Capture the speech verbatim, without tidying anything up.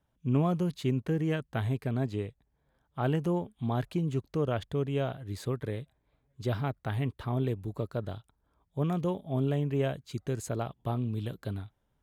ᱱᱚᱶᱟ ᱫᱚ ᱪᱤᱱᱛᱟᱹ ᱨᱮᱭᱟᱜ ᱛᱟᱦᱮᱸ ᱠᱟᱱᱟ ᱡᱮ ᱟᱞᱮ ᱫᱚ ᱢᱟᱨᱠᱤᱱ ᱡᱩᱠᱛᱚᱨᱟᱥᱴᱨᱚ ᱨᱮᱭᱟᱜ ᱨᱤᱥᱚᱨᱴ ᱨᱮ ᱡᱟᱦᱟᱸ ᱛᱟᱦᱮᱱ ᱴᱷᱟᱶ ᱞᱮ ᱵᱩᱠ ᱟᱠᱟᱫᱟ ᱚᱱᱟ ᱫᱚ ᱚᱱᱞᱟᱭᱤᱱ ᱨᱮᱭᱟᱜ ᱪᱤᱛᱟᱹᱨ ᱥᱟᱞᱟᱜ ᱵᱟᱝ ᱢᱤᱞᱟᱹᱜ ᱠᱟᱱᱟ ᱾